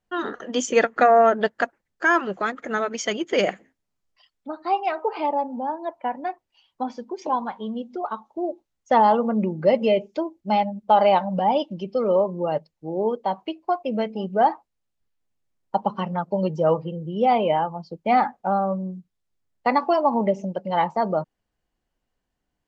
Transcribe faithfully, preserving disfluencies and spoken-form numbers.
Mmm, di circle deket kamu kan? Kenapa bisa gitu ya? Makanya aku heran banget karena maksudku selama ini tuh aku selalu menduga dia itu mentor yang baik gitu loh buatku, tapi kok tiba-tiba apa karena aku ngejauhin dia ya? Maksudnya, em, kan aku emang udah sempet ngerasa bahwa